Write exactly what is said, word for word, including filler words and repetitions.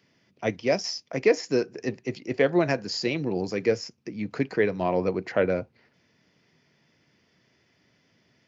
I guess I guess the if, if if everyone had the same rules, I guess that you could create a model that would try to